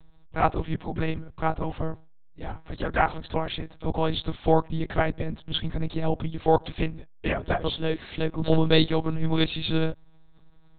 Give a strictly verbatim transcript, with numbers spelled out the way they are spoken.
Praat over je problemen. Praat over ja, wat jou dagelijks dwars zit. Ook al is het een vork die je kwijt bent. Misschien kan ik je helpen je vork te vinden. Ja, dat was leuk. Leuk om een beetje op een humoristische